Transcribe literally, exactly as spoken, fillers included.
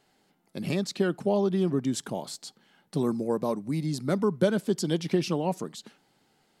Enhance care quality and reduce costs. To learn more about Wheaties member benefits and educational offerings,